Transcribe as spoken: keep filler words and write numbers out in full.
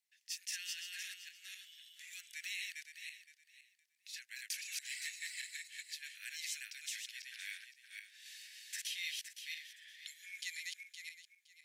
진짜 물건들이 진짜 렌트하게 제가 많이 있었던 기억이 있어요. 특히 특히 녹음 기능이